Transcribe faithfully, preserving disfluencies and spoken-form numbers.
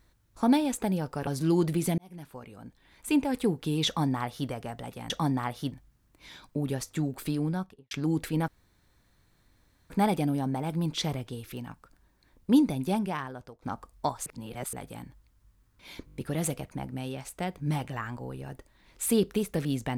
Ha melyeszteni akar, az lódvize meg ne forjon. Szinte a tyúké is annál hidegebb legyen, s annál hid. Úgy az tyúkfiúnak és lódfinak ne legyen olyan meleg, mint seregélyfinak. Minden gyenge állatoknak azt nérez legyen. Mikor ezeket megmelyezted, meglángoljad. Szép tiszta vízben